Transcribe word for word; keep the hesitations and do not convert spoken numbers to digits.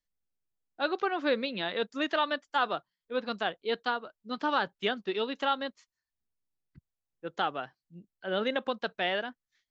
A culpa não foi minha. Eu literalmente estava. Eu vou te contar. Eu estava. Não estava atento. Eu literalmente. Eu estava ali na Ponta Pedra.